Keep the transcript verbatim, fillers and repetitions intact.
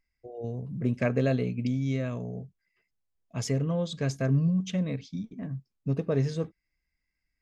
o brincar de la alegría o hacernos gastar mucha energía. ¿No te parece eso?